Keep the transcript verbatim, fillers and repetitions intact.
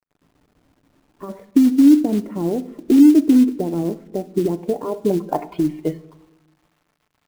Achten Sie beim Kauf unbedingt darauf, dass die Jacke atmungsaktiv ist.